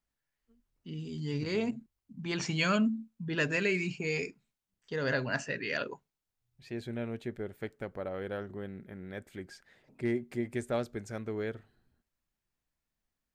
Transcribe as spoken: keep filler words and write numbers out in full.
Y llegué, vi el sillón, vi la tele y dije, quiero ver alguna serie, algo. Sí, es una noche perfecta para ver algo en, en Netflix. ¿Qué, qué, qué estabas pensando ver?